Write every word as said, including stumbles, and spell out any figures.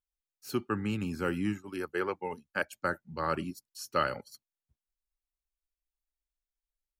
Super Minis are usually available in hatchback body styles.